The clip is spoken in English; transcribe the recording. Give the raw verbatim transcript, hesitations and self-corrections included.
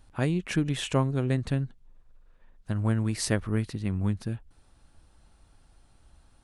Are you truly stronger, Linton, than when we separated in winter?